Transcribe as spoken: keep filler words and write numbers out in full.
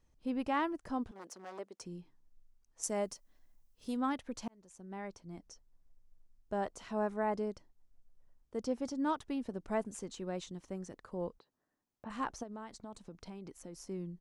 He began with compliments on my liberty, said he might pretend to some merit in it, but, however, added that if it had not been for the present situation of things at court, perhaps I might not have obtained it so soon.